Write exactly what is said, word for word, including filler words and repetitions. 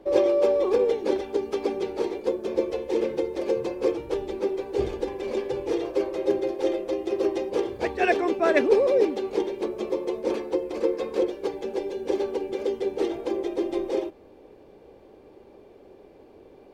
Échale, compadre. Uy.